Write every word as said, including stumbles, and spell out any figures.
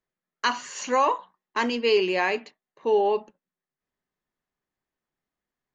Athro anifeiliaid pob